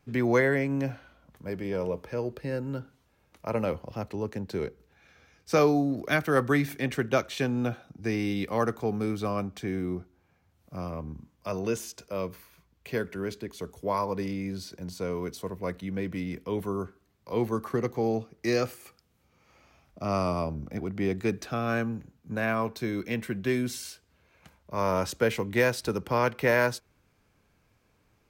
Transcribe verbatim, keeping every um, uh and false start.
be wearing maybe a lapel pin. I don't know. I'll have to look into it. So after a brief introduction, the article moves on to um, a list of characteristics or qualities. And so it's sort of like you may be over overcritical if. Um, it would be a good time now to introduce a special guest to the podcast.